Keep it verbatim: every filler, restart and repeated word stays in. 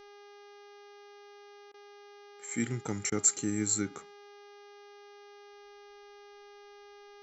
фильм камчатский язык